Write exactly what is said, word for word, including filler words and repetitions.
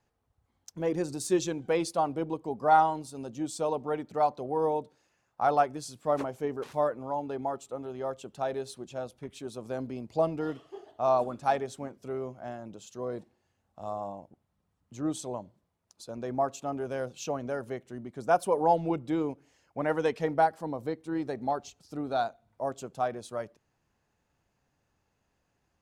made his decision based on biblical grounds, and the Jews celebrated throughout the world. I like, this is probably my favorite part, in Rome they marched under the Arch of Titus, which has pictures of them being plundered uh, when Titus went through and destroyed uh, Jerusalem. So, and they marched under there, showing their victory, because that's what Rome would do. Whenever they came back from a victory, they'd march through that Arch of Titus right there.